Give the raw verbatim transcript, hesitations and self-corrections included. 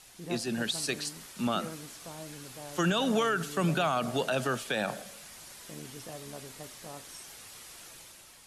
is in her sixth month. For no word from God will ever fail.